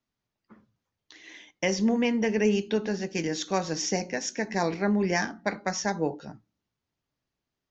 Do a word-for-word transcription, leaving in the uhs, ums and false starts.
És moment d'agrair totes aquelles coses seques que cal remullar per passar boca.